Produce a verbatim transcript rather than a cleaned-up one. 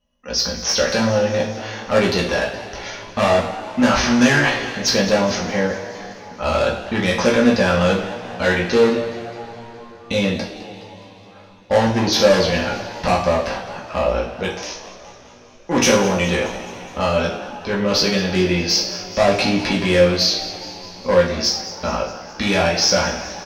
It's going to start downloading it. I already did that. Uh, now from there, it's going to download from here. Uh, you're going to click on the download. I already did. And all of these files are going to pop up uh, with whichever one you do. Uh, they're mostly going to be these ByKey P B Os or these uh, B I sign